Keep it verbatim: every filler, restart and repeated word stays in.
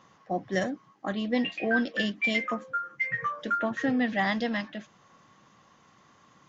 popular, or even own a cape of, to perform a random act of